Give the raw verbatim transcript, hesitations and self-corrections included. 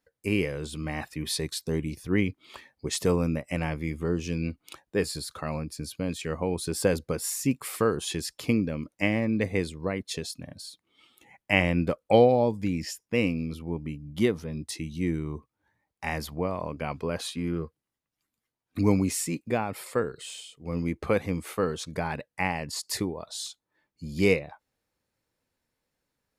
is Matthew six thirty-three. We're still in the N I V version. This is Carlington Spence, your host. It says, but seek first his kingdom and his righteousness, and all these things will be given to you as well. God bless you. When we seek God first, when we put him first, God adds to us. Yeah.